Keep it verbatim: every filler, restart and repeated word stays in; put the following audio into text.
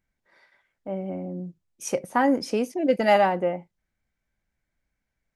Emm, şe sen şeyi söyledin herhâlde